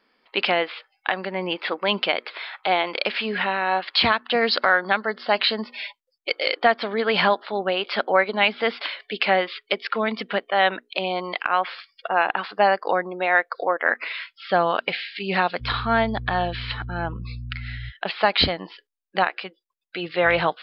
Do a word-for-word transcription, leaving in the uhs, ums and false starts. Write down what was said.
because I'm going to need to link it. And if you have chapters or numbered sections, that's a really helpful way to organize this, because it's going to put them in alph uh, alphabetic or numeric order. So if you have a ton of, um, of sections, that could be very helpful